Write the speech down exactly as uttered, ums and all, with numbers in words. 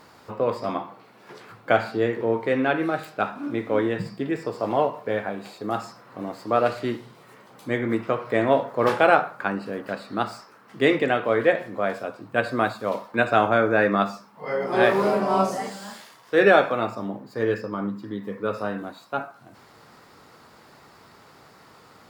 お父様、昔へご受けになりました御子イエス・キリスト様を礼拝します。この素晴らしい恵み特権を心から感謝いたします。元気な声でご挨拶いたしましょう。皆さんおはようございます。おはようございます。はい、それではこの朝も聖霊様導いてくださいました。